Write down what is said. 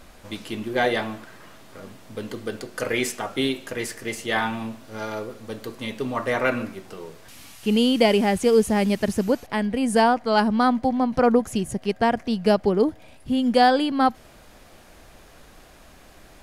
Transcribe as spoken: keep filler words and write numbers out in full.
bikin juga yang bentuk-bentuk keris, tapi keris-keris yang uh, bentuknya itu modern gitu. Kini dari hasil usahanya tersebut, Andrizal telah mampu memproduksi sekitar tiga puluh hingga lima puluh